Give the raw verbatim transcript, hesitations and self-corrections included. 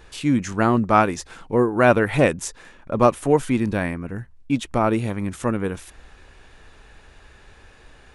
huge round bodies, or rather heads, about four feet in diameter, each body having in front of it a